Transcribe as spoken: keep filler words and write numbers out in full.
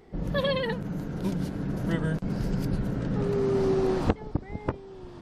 River.